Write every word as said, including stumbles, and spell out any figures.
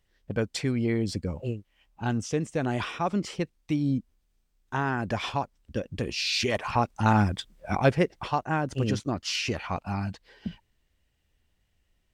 about two years ago. Mm. And since then, I haven't hit the ad, the hot, the, the shit hot ad. I've hit hot ads, but mm. just not shit hot ad.